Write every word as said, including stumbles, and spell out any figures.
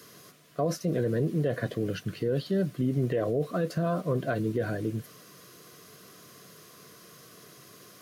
Aus den Elementen der katholischen Kirche blieben der Hochaltar und einige Heiligen.